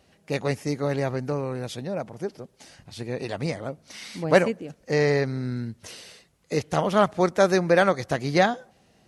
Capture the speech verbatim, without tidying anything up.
que coincidí con Elías Bendodo y la señora, por cierto. Así que, y la mía, claro. Buen bueno, sitio. Eh, estamos a las puertas de un verano que está aquí ya,